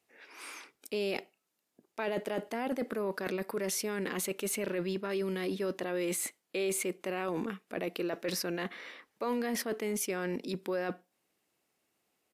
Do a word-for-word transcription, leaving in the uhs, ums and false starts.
Eh, para tratar de provocar la curación, hace que se reviva una y otra vez ese trauma, para que la persona ponga su atención y pueda